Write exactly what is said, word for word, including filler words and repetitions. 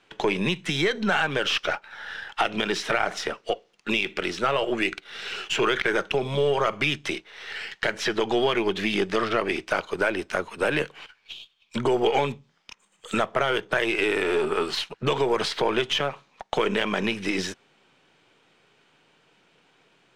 koji niti jedna američka administracija nije priznala, uvijek su rekli da to mora biti kad se dogovori o dvije države i tako dalje i tako dalje. On napravi taj e, dogovor stoljeća koji nema nigdje iz